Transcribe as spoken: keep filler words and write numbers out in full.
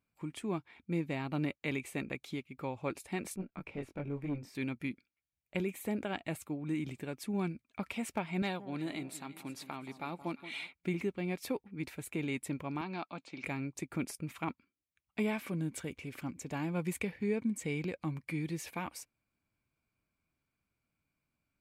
Kultur med værterne Alexander Kirkegaard Holst Hansen og Kasper Lovén Sønderby. Alexandra er skolet i litteraturen, og Kasper han er rundet af en samfundsfaglig baggrund, hvilket bringer to vidt forskellige temperamenter og tilgange til kunsten frem. Og jeg har fundet tre klip frem til dig, hvor vi skal høre dem tale om Goethes Faust.